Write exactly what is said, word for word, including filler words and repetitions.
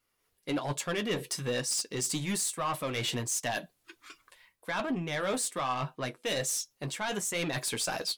An alternative to this is to use straw phonation instead. Grab a narrow straw like this and try the same exercise.